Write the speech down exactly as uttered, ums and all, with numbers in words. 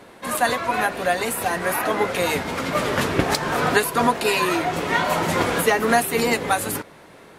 Sale por naturaleza, no es como que no es como que sean una serie de pasos